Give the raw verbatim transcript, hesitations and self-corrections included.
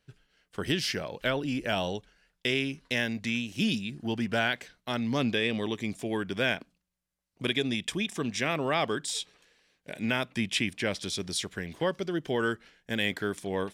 for his show, L E L A N D. He will be back on Monday, and we're looking forward to that. But again, the tweet from John Roberts, not the Chief Justice of the Supreme Court, but the reporter and anchor for